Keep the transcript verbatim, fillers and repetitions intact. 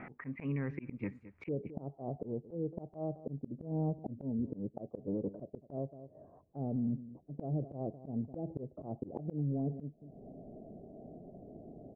container, so you can just peel the top off, the little foil top off into the ground, and boom, you can recycle the little cup itself. Um, and so I had bought some breakfast coffee. I've been wanting to